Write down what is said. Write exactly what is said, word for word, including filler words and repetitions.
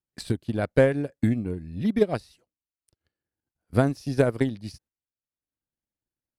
ce qu'il appelle une libération. vingt-six avril